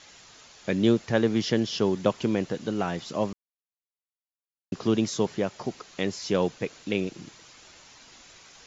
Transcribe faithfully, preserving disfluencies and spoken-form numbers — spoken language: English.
A new television show documented the lives of including Sophia Cooke and Seow Peck Leng.